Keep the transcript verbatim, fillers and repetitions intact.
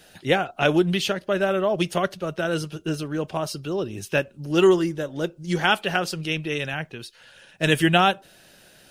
Yeah, I wouldn't be shocked by that at all. We talked about that as a, as a real possibility. Is that literally that let, you have to have some game day inactives. And if you're not